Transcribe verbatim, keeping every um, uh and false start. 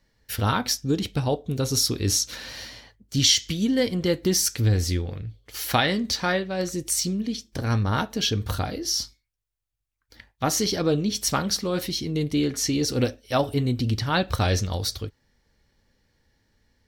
fragst, würde ich behaupten, dass es so ist. Die Spiele in der Disk-Version fallen teilweise ziemlich dramatisch im Preis, was sich aber nicht zwangsläufig in den D L Cs oder auch in den Digitalpreisen ausdrückt.